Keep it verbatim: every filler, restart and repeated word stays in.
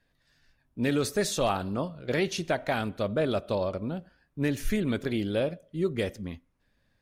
Nello stesso anno recita accanto a Bella Thorne nel film thriller You Get Me.